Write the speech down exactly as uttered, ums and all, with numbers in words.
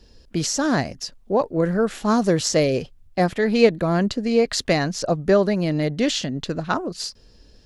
Besides, what would her father say after he had gone to the expense of building an addition to the house?